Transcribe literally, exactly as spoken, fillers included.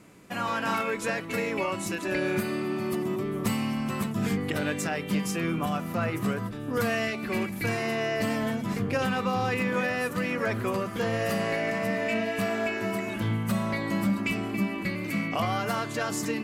I know exactly what to do. Gonna take you to my favourite record fair. Gonna buy you every record there. I love Justin.